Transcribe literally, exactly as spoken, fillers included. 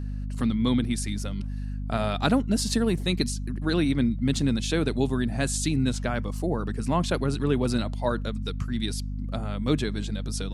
from the moment he sees him. Uh, I don't necessarily think it's really even mentioned in the show that Wolverine has seen this guy before, because Longshot was, really wasn't a part of the previous uh, Mojo Vision episode.